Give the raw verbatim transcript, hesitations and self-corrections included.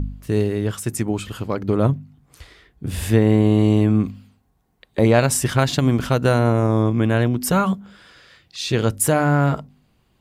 יחסי ציבור של חברה גדולה, והיה לה שיחה שם עם אחד המנהלי מוצר, שרצה